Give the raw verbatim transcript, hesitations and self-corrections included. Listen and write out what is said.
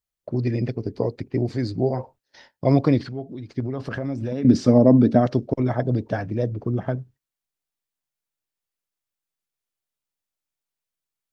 الكود اللي انت كنت بتقعد تكتبه في اسبوع، او ممكن يكتبوا يكتبوا له في خمس دقائق بالثغرات بتاعته، بكل حاجه، بالتعديلات، بكل حاجه.